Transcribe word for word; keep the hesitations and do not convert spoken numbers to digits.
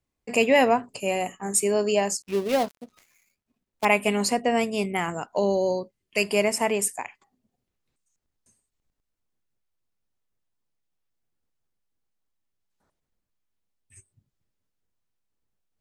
que llueva, que han sido días lluviosos, para que no se te dañe nada o te quieres arriesgar.